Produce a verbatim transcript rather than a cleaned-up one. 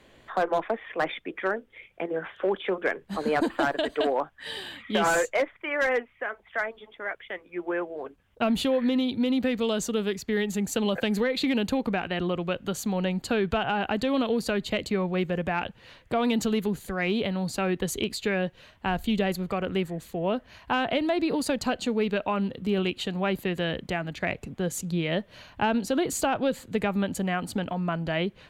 Home Office slash bedroom, and there are four children on the other side of the door. Yes. So if there is some strange interruption, you were warned. I'm sure many many people are sort of experiencing similar things. We're actually going to talk about that a little bit this morning too, but uh, I do want to also chat to you a wee bit about going into level three and also this extra uh, few days we've got at level four, uh, and maybe also touch a wee bit on the election way further down the track this year. Um, so let's start with the government's announcement on Monday